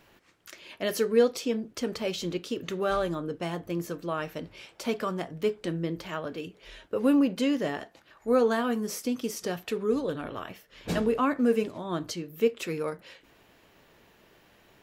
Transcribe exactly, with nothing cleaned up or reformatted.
And it's a real tem temptation to keep dwelling on the bad things of life and take on that victim mentality. But when we do that, we're allowing the stinky stuff to rule in our life. And we aren't moving on to victory or